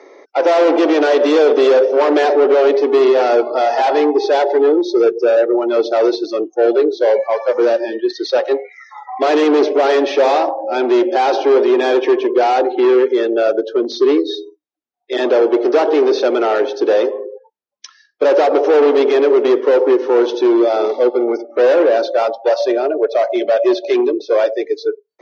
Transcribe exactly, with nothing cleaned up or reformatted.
I thought I would give you an idea of the uh, format we're going to be uh, uh, having this afternoon so that uh, everyone knows how this is unfolding. So I'll, I'll cover that in just a second. My name is Brian Shaw. I'm the pastor of the United Church of God here in uh, the Twin Cities. And I will be conducting the seminars today. But I thought before we begin, it would be appropriate for us to uh, open with prayer, to ask God's blessing on it. We're talking about His kingdom, so I think it's a